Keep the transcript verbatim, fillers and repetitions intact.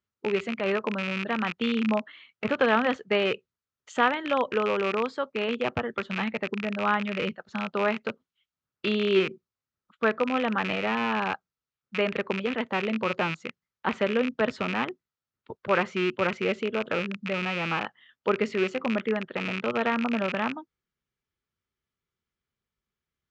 hubiesen caído como en un dramatismo. Esto trataron de, de- ¿saben lo, lo doloroso que es ya para el personaje que está cumpliendo años, de está pasando todo esto? Y fue como la manera de, entre comillas, restarle importancia, hacerlo impersonal, po- por así, por así decirlo, a través de una llamada. Porque si hubiese convertido en tremendo drama, melodrama,